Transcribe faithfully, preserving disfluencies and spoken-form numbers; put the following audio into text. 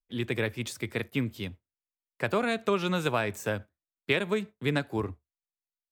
литографической картинки, которая тоже называется «Первый винокур».